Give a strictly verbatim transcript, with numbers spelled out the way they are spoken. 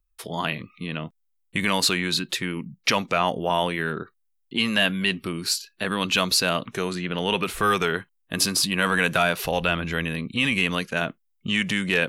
flying, you know. You can also use it to jump out while you're in that mid boost. Everyone jumps out, goes even a little bit further, and since you're never going to die of fall damage or anything in a game like that, you do get